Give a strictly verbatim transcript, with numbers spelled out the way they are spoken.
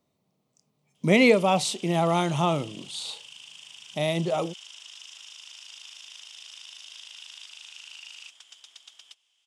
Many of us in our own homes, and uh,